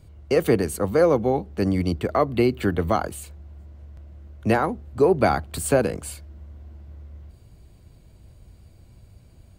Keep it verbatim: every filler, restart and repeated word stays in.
If it is available, then you need to update your device. Now, go back to Settings.